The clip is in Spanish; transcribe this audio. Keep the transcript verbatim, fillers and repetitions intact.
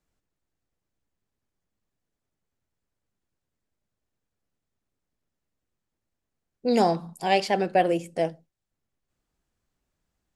No, ahí ya me perdiste.